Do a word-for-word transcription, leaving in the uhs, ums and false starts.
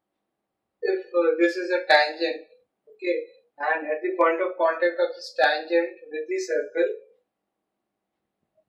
if uh, this is a tangent, okay, and at the point of contact of this tangent with the circle,